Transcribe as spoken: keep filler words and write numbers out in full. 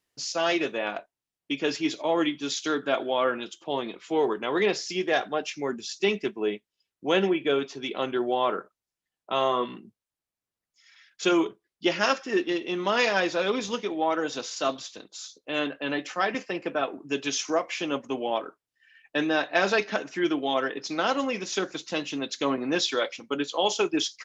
side of that because he's already disturbed that water and it's pulling it forward. Now we're going to see that much more distinctively when we go to the underwater. Um, so you have to, in my eyes, I always look at water as a substance, and, and I try to think about the disruption of the water. And that as I cut through the water, it's not only the surface tension that's going in this direction, but it's also this